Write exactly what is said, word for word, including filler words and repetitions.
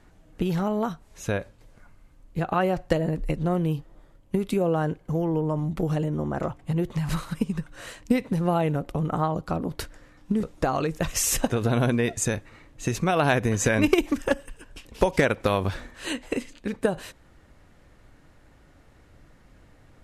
pihalla se... ja ajattelen, että, että no niin, nyt jollain hullulla on mun puhelinnumero ja nyt ne, vaino, nyt ne vainot on alkanut. Nyt tää oli tässä. Tota no, niin se, siis mä lähetin sen niin mä... Pokertov. Nyt tää...